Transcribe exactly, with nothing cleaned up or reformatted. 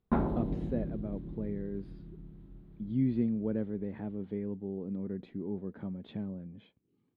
upset about players using whatever they have available in order to overcome a challenge.